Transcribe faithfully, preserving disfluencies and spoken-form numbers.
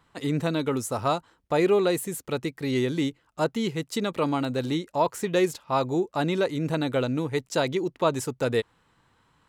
ಇಂಧನಗಳು ಸಹ ಪೈರೋಲೈಸಿಸ್ ಪ್ರತಿಕ್ರಿಯೆಯಲ್ಲಿ ಅತೀ ಹೆಚ್ಚಿನ ಪ್ರಮಾಣದಲ್ಲಿ ಆಕ್ಸಿಡೈಸ್ಡ್ ಹಾಗೂ ಅನಿಲ ಇಂಧನಗಳನ್ನು ಹೆಚ್ಚಾಗಿ ಉತ್ಪಾದಿಸುತ್ತದೆ.